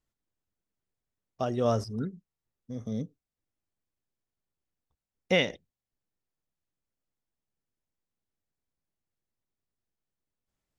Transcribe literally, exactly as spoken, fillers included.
Valiosa, né? Uhum. É,